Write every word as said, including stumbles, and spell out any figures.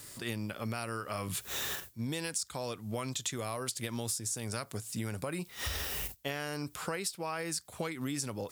in a matter of minutes, call it one to two hours to get most of these things up with you and a buddy. And priced wise, quite reasonable.